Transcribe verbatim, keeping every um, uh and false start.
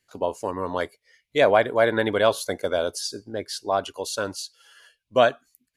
basketball form. I'm like, yeah, why, why didn't anybody else think of that? It's, it makes logical sense. But